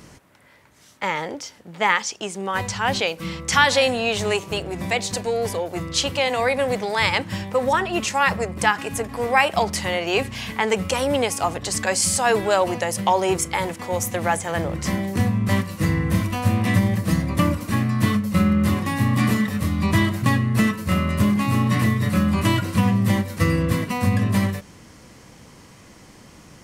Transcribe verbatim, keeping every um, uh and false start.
And that is my tagine. Tagine you usually think with vegetables or with chicken or even with lamb, but why don't you try it with duck? It's a great alternative and the gaminess of it just goes so well with those olives and of course the ras el hanout.